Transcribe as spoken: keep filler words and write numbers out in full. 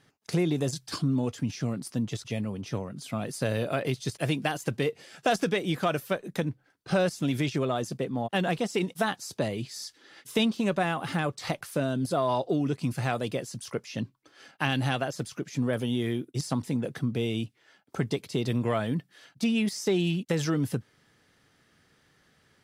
Clearly, there's a ton more to insurance than just general insurance, right? So uh, it's just, I think that's the bit, that's the bit you kind of f- can personally visualize a bit more. And I guess in that space, thinking about how tech firms are all looking for how they get subscription and how that subscription revenue is something that can be predicted and grown. Do you see there's room for